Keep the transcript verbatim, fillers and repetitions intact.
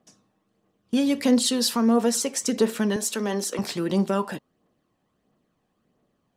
Here you can choose from over sixty different instruments, including vocal.